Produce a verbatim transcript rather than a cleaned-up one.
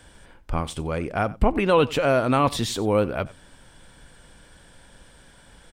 passed away. Uh, probably not a, uh, an artist or a, a